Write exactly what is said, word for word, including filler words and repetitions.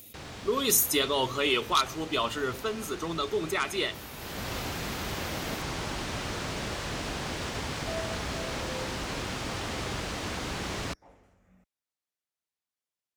Lewis 结构可以画出表示分子中的共价键。